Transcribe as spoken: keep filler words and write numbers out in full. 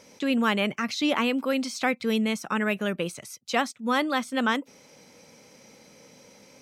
doing one. And actually, I am going to start doing this on a regular basis. Just one lesson a month.